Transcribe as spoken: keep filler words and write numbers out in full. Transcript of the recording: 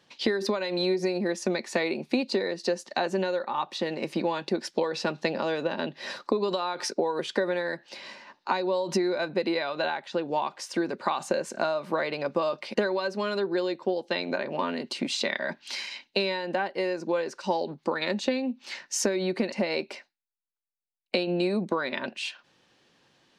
here's what I'm using, here's some exciting features, just as another option if you want to explore something other than Google Docs or Scrivener. I will do a video that actually walks through the process of writing a book. There was one other really cool thing that I wanted to share, and that is what is called branching. So you can take a new branch